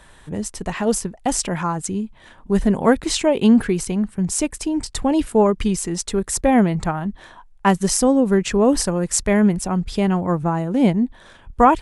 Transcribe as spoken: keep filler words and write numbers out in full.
to the House of Esterházy, with an orchestra increasing from sixteen to twenty-four pieces to experiment on, as the solo virtuoso experiments on piano or violin, brought